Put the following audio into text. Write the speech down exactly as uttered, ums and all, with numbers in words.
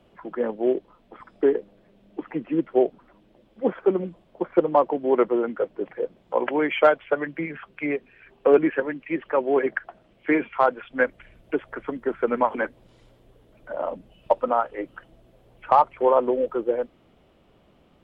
फूके हैं, वो उस पे उसकी जीत हो, उस फिल्म उस सिनेमा को वो रिप्रेजेंट करते थे। और वो शायद सेवेंटीज की अर्ली सेवेंटीज का वो एक फेज था जिसमें इस किस्म के सिनेमा ने अपना एक छाप छोड़ा लोगों के जहन